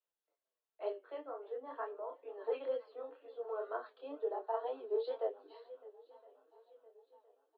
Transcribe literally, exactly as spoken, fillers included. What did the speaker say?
Elle présente généralement une régression plus ou moins marquée de l'appareil végétatif.